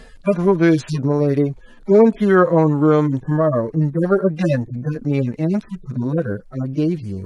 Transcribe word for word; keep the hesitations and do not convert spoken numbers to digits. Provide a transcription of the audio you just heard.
Have a good day, said Milady. Go into your own room, and tomorrow endeavor again to get me an answer to the letter I gave you.